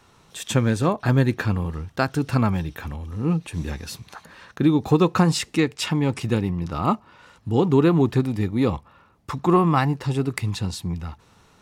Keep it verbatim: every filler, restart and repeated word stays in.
추첨해서 아메리카노를, 따뜻한 아메리카노를 준비하겠습니다. 그리고 고독한 식객 참여 기다립니다. 뭐 노래 못해도 되고요. 부끄러움 많이 타셔도 괜찮습니다.